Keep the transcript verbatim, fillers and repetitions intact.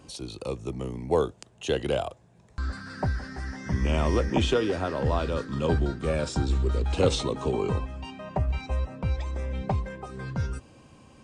of the moon work. Check it out. Now let me show you how to light up noble gases with a Tesla coil.